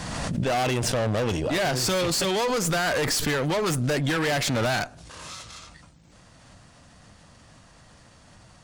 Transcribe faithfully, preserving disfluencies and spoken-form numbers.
the audience fell in love with you. Yeah. So so what was that experience? What was that? Your reaction to that?